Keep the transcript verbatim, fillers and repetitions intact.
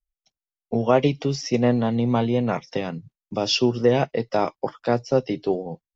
Ugaritu ziren animalien artean, basurdea eta orkatza ditugu.